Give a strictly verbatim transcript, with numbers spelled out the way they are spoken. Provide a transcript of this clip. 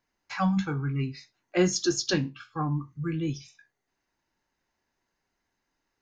Counter-relief, as distinct from relief.